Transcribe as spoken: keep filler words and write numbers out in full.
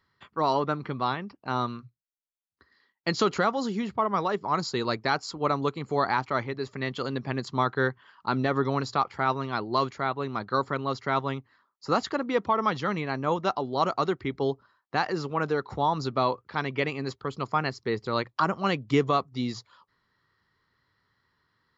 for all of them combined. Um, and so travel is a huge part of my life, honestly. Like, that's what I'm looking for after I hit this financial independence marker. I'm never going to stop traveling. I love traveling. My girlfriend loves traveling. So that's going to be a part of my journey. And I know that a lot of other people, that is one of their qualms about kind of getting in this personal finance space. They're like, I don't want to give up these